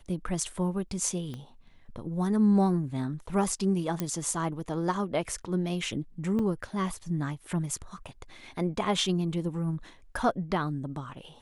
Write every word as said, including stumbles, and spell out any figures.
They pressed forward to see, but one among them, thrusting the others aside with a loud exclamation, drew a clasp knife from his pocket and, dashing into the room, cut down the body.